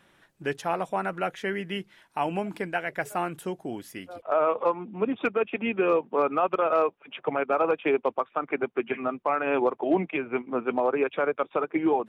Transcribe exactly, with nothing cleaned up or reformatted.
د چا لخوا بلاک شوی دي او ممکن دغه کسان څوک اوسېږي. مریض صاحب چې دی د نادره چې کومه اداره ده چې په پاکستان کې د جنن پاڼې ورکون کې ذمہواری اچارې تر سره کوي او